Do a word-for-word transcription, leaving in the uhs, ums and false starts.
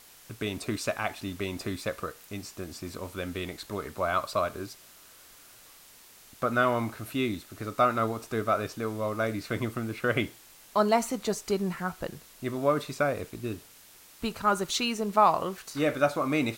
being two set actually being two separate instances of them being exploited by outsiders. But now I'm confused because I don't know what to do about this little old lady swinging from the tree. Unless it just didn't happen. Yeah, but why would she say it if it did? Because if she's involved... Yeah, but that's what I mean. If